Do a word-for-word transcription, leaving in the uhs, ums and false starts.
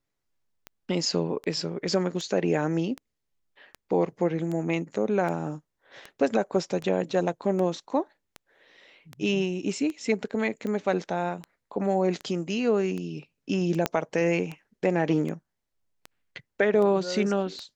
Eso, eso, eso me gustaría a mí. Por, por el momento, la, pues la costa ya, ya la conozco. Ujú. Y, y sí, siento que me, que me falta como el Quindío y, y la parte de, de Nariño. La Pero verdad si es que nos,